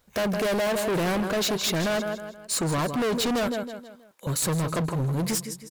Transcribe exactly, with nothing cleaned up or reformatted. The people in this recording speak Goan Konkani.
तांत गेल्यार फुडें आमकां शिक्षणांत सुवात मेळची ना असो म्हाका भंय दिसता.